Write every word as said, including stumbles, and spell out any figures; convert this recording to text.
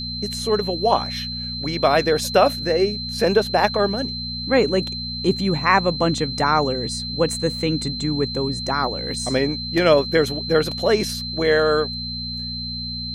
it's sort of a wash. We buy their stuff, they send us back our money. Right, like if you have a bunch of dollars, what's the thing to do with those dollars? I mean, you know, there's there's a place where